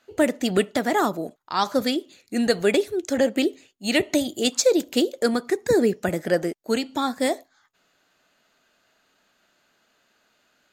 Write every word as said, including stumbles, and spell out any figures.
படுத்தி விட்டவர் ஆவோம். ஆகவே இந்த விடயம் தொடர்பில் இரட்டை எச்சரிக்கை எமக்கு தேவைப்படுகிறது. குறிப்பாக